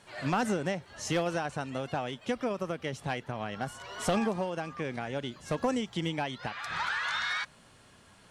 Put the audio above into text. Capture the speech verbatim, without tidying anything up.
まずね、塩沢さんの歌をいっきょくお届けしたいと思います。ソングフォーダンクーガーよりそこに君がいた。